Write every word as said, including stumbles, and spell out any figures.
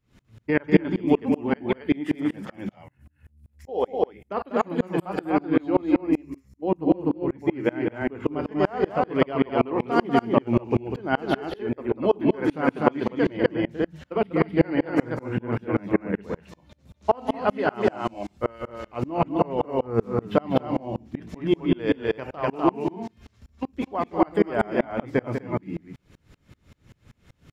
E abbiamo due incidenti aumentavano. Poi, dato che sono state delle lezioni molto molto positive anche questo materiale, è stato legato con lo slime, è diventato molto molto tenace, è diventato molto interessante statisticamente, perché chiaramente è una considerazione anche questo. Oggi abbiamo eh, al nostro eh, diciamo, disponibile catalogo tutti i quattro materiali alternativi.